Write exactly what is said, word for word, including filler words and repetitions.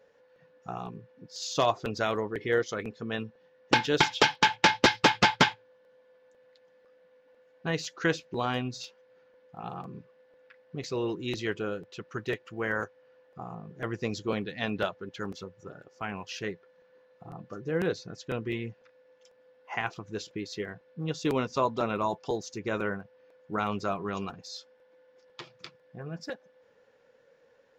Um, it softens out over here, so I can come in and just nice crisp lines. Um, makes it a little easier to, to predict where uh, everything's going to end up in terms of the final shape. Uh, but there it is. That's going to be half of this piece here. And you'll see when it's all done, it all pulls together and it rounds out real nice. And that's it.